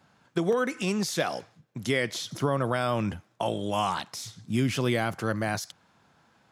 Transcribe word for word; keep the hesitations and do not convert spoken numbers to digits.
The word incel gets thrown around a lot, usually after a mass